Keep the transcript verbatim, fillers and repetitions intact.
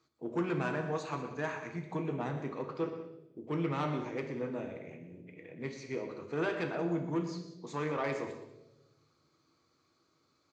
وكل ما هنام واصحى مرتاح اكيد كل ما هنتج اكتر، وكل ما هعمل الحاجات اللي انا يعني نفسي فيها اكتر. فده كان اول جولز قصير عايز اوصل.